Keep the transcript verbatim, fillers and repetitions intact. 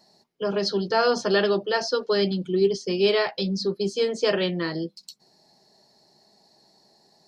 Los resultados a largo plazo pueden incluir ceguera e insuficiencia renal.